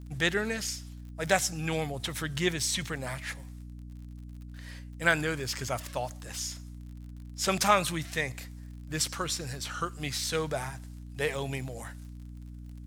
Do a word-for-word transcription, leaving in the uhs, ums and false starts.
bitterness, like that's normal. To forgive is supernatural. And I know this because I've thought this. Sometimes we think this person has hurt me so bad, they owe me more.